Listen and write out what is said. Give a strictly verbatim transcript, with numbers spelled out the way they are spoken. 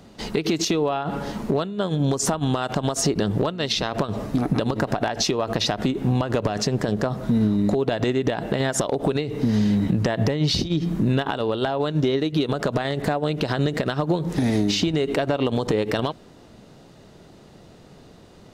yake cewa wannan musamma ta masai din wannan shafan da muka faɗa cewa ka shafi magabacin kanka ko da daidai da ɗan yatsa uku ne da danshi na alwala wanda ya rage maka bayan ka wanke hannunka na hagun shine kadar lamuta ya kalma